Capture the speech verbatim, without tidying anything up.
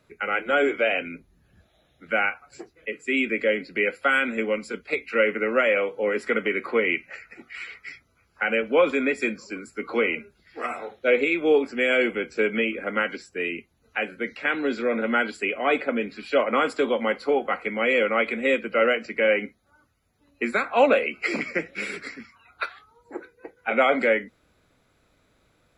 And I know then that it's either going to be a fan who wants a picture over the rail or it's going to be the Queen. And it was, in this instance, the Queen. Wow. So he walked me over to meet Her Majesty. As the cameras are on Her Majesty, I come into shot, and I've still got my talk back in my ear, and I can hear the director going, "Is that Ollie?" And I'm going,